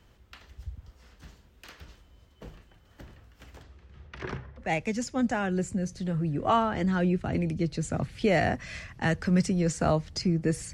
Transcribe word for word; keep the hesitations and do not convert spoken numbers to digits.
Back. I just want our listeners to know who you are and how you finally get yourself here, uh, committing yourself to this